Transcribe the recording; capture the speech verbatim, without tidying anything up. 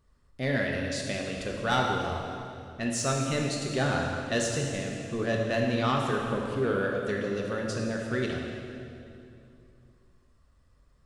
Aaron and his family took Raguel, and sung hymns to God as to him who had been the author procurer of their deliverance and their freedom.